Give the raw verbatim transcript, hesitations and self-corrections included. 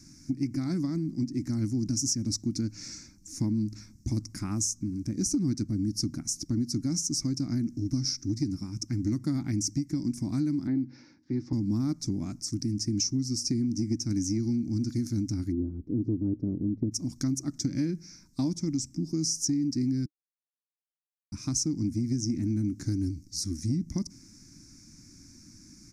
Egal wann und egal wo, das ist ja das Gute vom Podcasten. Der ist dann heute bei mir zu Gast. Bei mir zu Gast ist heute ein Oberstudienrat, ein Blogger, ein Speaker und vor allem ein Reformator zu den Themen Schulsystem, Digitalisierung und Referendariat und so weiter. Und jetzt auch ganz aktuell Autor des Buches zehn Dinge hasse und wie wir sie ändern können, sowie Podcast.